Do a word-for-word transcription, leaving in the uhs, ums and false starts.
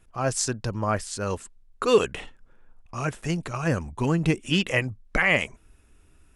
I said to myself, "Good! I think I am going to eat," and bang!